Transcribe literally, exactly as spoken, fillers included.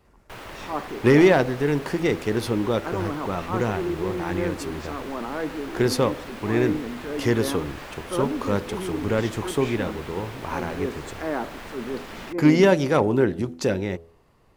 레위 아들들은 크게 게르손과 그핫과 무라리로 나뉘어집니다. 그래서 우리는 게르손 족속, 그핫 족속, 무라리 족속이라고도 말하게 되죠. 그 이야기가 오늘 육 장에